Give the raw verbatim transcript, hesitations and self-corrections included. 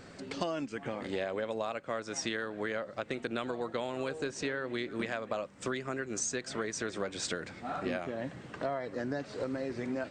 Tons of cars. Yeah, we have a lot of cars this year. We are, I think the number we're going with this year, we, we have about three hundred six racers registered. Yeah. Okay. All right, and that's amazing. Now,